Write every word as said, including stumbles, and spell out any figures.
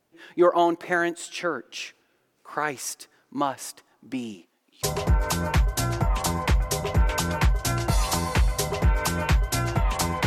your own parents' church. Christ must be yours.